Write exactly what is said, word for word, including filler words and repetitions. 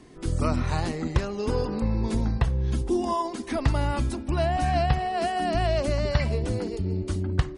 The high yellow moon won't come out to play.